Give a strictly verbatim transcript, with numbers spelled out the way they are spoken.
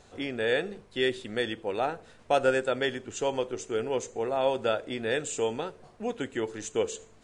είναι εν και έχει μέλη πολλά, πάντα δε τα μέλη του σώματος του ενός πολλά όντα είναι εν σώμα, ούτω και ο Χριστός.